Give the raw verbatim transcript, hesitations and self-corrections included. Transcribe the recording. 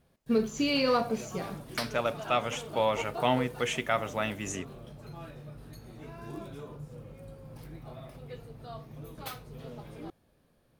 Me apetecia ir lá passear. Então teleportavas-te para o Japão e depois ficavas lá invisível.